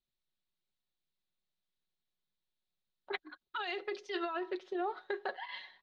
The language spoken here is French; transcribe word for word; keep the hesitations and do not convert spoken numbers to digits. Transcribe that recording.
Ouais, effectivement, effectivement.